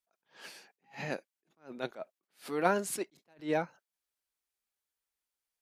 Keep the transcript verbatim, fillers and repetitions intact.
え、まあ、なんか、フランス、イタリア